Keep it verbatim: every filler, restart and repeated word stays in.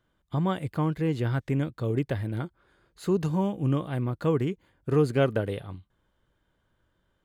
ᱟᱢᱟᱜ ᱮᱠᱟᱣᱩᱱᱴ ᱨᱮ ᱡᱟᱦᱟᱸ ᱛᱤᱱᱟᱹᱜ ᱠᱟᱹᱣᱰᱤ ᱛᱟᱦᱮᱱᱟ, ᱥᱩᱫ ᱦᱚᱸ ᱩᱱᱟᱹᱜ ᱟᱭᱢᱟ ᱠᱟᱹᱣᱰᱤ ᱨᱳᱡᱜᱟᱨ ᱫᱟᱲᱮᱭᱟᱜᱼᱟᱢ ᱾